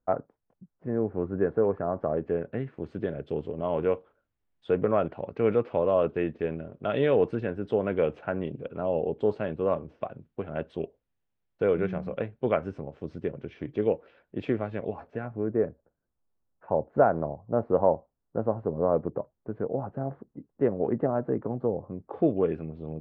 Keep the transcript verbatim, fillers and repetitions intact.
啊进入服饰店，所以我想要找一间哎服饰店来做做，然后我就随便乱投，结果就投到了这一间呢。那因为我之前是做那个餐饮的，然后我做餐饮做到很烦，不想再做，所以我就想说，哎、嗯，不管是什么服饰店我就去。结果一去发现，哇，这家服饰店好赞哦！那时候那时候什么都还不懂，就觉得哇，这家店我一定要在这里工作，很酷诶，什么什么